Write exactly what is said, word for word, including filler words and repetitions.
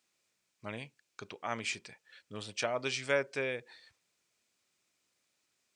Нали? Като амишите. Не означава да живеете